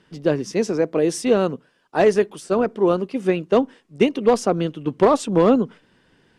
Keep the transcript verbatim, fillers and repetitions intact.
das licenças é para esse ano. A execução é para o ano que vem. Então, dentro do orçamento do próximo ano,